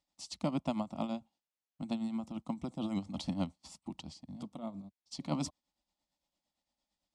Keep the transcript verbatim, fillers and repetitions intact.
jest ciekawy temat, ale wydaje mi się, nie ma to kompletnie żadnego znaczenia współcześnie. Nie? To prawda. Ciekawy